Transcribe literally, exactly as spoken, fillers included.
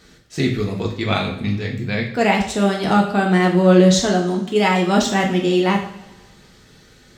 Szép jó napot kívánok mindenkinek! Karácsony alkalmából Salamon király Vas vármegyei lát